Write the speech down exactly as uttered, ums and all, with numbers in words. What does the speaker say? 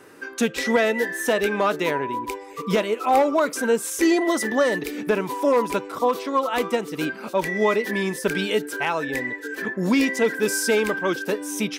to trend-setting modernity. Yet it all works in a seamless blend that informs the cultural identity of what it means to be Italian. We took the same approach to C